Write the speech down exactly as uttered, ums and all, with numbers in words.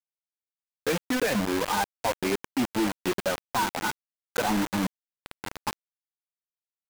Beth yw'r enw ar oddi'r i fwyd fel para grawn?